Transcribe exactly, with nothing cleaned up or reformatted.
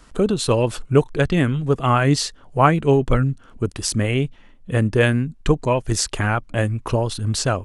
Kutuzov looked at him with eyes wide open with dismay, and then took off his cap and crossed himself.